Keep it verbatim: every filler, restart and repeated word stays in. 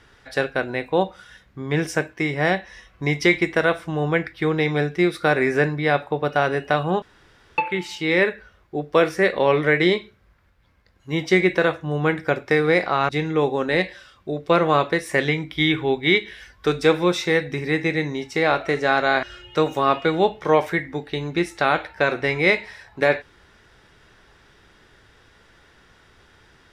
Capture करने को मिल सकती है। नीचे की तरफ मूवमेंट क्यों नहीं मिलती उसका रीज़न भी आपको बता देता हूँ, क्योंकि शेयर ऊपर से ऑलरेडी नीचे की तरफ मूवमेंट करते हुए आ जिन लोगों ने ऊपर वहाँ पे सेलिंग की होगी, तो जब वो शेयर धीरे धीरे नीचे आते जा रहा है तो वहाँ पे वो प्रॉफिट बुकिंग भी स्टार्ट कर देंगे। दैट